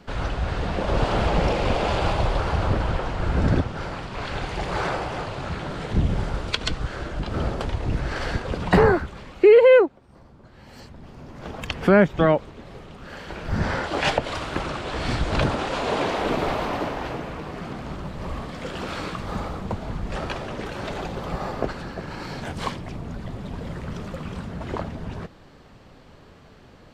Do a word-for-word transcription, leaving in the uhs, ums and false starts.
First drop.